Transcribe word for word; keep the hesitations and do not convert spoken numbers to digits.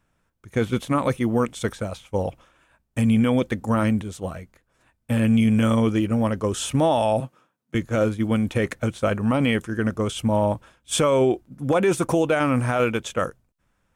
because it's not like you weren't successful, and you know what the grind is like, and you know that you don't want to go small because you wouldn't take outside money if you're going to go small. So what is the cool down and how did it start?